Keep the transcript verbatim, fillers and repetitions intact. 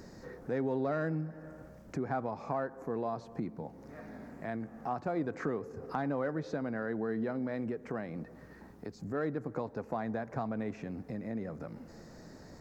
They will learn to have a heart for lost people. And I'll tell you the truth. I know every seminary where young men get trained. It's very difficult to find that combination in any of them.